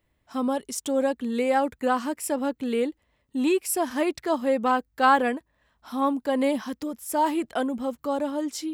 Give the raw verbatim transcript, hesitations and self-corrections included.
हमर स्टोरक लेआउट ग्राहकसभक लेल लीकसँ हटि कऽ होयबाक कारण हम कने हतोत्साहित अनुभव कऽ रहल छी।